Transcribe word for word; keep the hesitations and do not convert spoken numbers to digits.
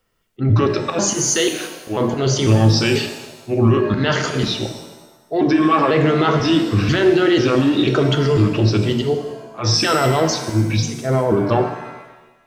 Une cote assez safe pour un pronostic vraiment safe pour le mercredi soir. On démarre avec le mardi vingt-deux les amis, et comme toujours je tourne cette vidéo assez en avance pour que vous puissiez quand même avoir le temps